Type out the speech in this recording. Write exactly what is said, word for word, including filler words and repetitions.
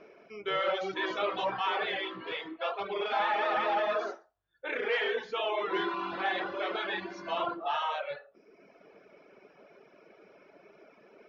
Dus is er nog maar één ding dat hem rest. Resoluutheid en de winst van Arend.